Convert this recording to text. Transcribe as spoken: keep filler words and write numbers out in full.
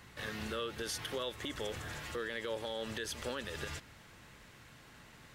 And though there's twelve people who are going to go home disappointed.